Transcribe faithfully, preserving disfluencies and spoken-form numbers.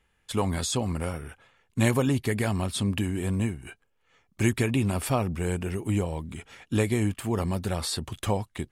Långa somrar, när jag var lika gammal som du är nu, brukade dina farbröder och jag lägga ut våra madrasser på taket